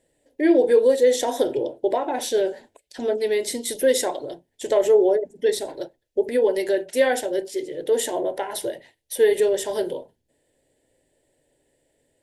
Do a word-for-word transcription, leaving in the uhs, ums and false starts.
因为我比我哥姐姐小很多，我爸爸是他们那边亲戚最小的，就导致我也是最小的。我比我那个第二小的姐姐都小了八岁，所以就小很多。